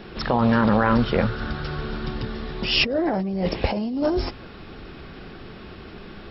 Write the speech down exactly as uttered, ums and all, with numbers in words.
what's going on around you. Sure, I mean, it's painless.